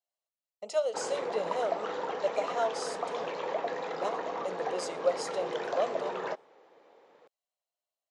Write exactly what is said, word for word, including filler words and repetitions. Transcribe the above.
until it seemed to him that the house stood not in the busy West End of London,